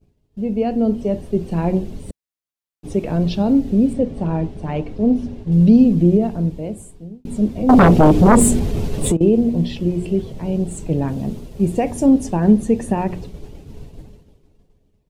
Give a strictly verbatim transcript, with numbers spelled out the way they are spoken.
Wir werden uns jetzt die Zahlen zwanzig anschauen. Diese Zahl zeigt uns, wie wir am besten zum Endergebnis zehn und schließlich eins gelangen. Die sechsundzwanzig sagt,